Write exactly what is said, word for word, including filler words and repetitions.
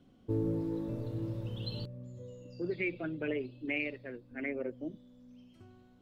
புதுகை பண்பலை நேயர்கள் அனைவருக்கும்